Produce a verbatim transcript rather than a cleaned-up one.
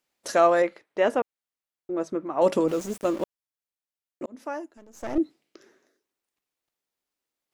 Traurig. Der ist aber irgendwas mit dem Auto. Das ist dann ein Unfall, kann das sein?